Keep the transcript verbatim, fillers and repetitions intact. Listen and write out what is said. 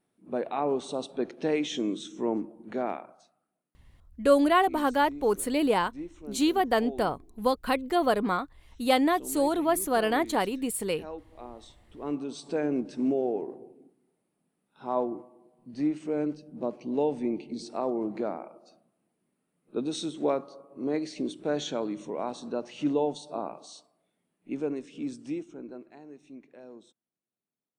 by our suspectations from God. डोंगराळ भागात पोचलेल्या जीवदंत व खड्गवर्मा यांना चोर व स्वर्णाचारी दिसले. To understand more how different but loving is our God. That this is what makes him specially for us, that he loves us, even if he is different than anything else.